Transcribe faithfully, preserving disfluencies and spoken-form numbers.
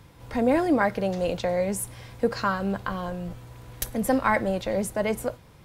primarily marketing majors who come, um, and some art majors, but it's